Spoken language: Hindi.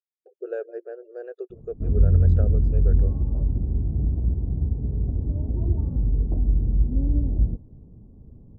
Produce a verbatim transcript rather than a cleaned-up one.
बुलाया भाई, मैंने मैंने तो तुमको अब भी बुलाना, मैं स्टारबक्स में बैठा हूँ।